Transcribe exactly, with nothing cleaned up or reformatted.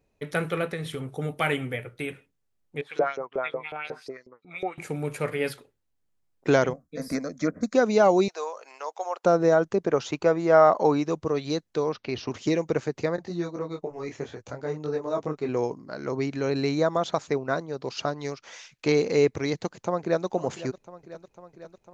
tanto la atención como para invertir. Eso es Claro, claro, más entiendo. mucho, mucho riesgo. Claro, Entonces, entiendo. Yo sí que había oído, no como Horta de Alte, pero sí que había oído proyectos que surgieron, pero efectivamente yo creo que, como dices, se están cayendo de moda porque lo, lo vi, lo leía más hace un año, dos años, que eh, proyectos que estaban creando como ciudades.